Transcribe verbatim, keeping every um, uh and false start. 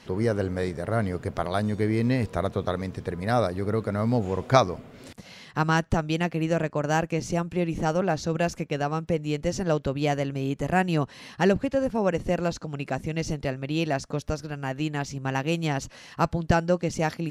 autovía del Mediterráneo, que para el año que viene estará totalmente terminada. Yo creo que nos hemos volcado. Amat también ha querido recordar que se han priorizado las obras que quedaban pendientes en la autovía del Mediterráneo, al objeto de favorecer las comunicaciones entre Almería y las costas granadinas y malagueñas, apuntando que se ha agilizado